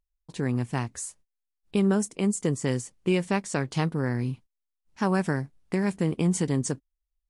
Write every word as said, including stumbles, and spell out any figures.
altering effects. In most instances, the effects are temporary. However, there have been incidents of